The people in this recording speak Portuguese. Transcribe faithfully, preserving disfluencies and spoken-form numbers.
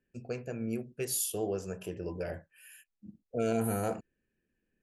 cinquenta mil pessoas naquele lugar. Aham.